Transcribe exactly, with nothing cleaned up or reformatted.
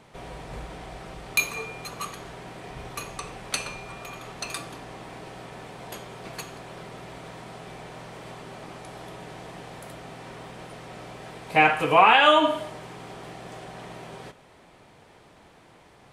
Cap the vial.